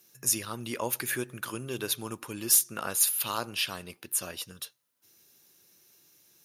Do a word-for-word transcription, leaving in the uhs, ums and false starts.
Sie haben die aufgeführten Gründe des Monopolisten als fadenscheinig bezeichnet.